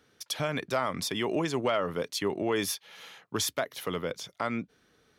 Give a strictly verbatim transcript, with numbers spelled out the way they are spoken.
turn it down. So you're always aware of it. You're always respectful of it. And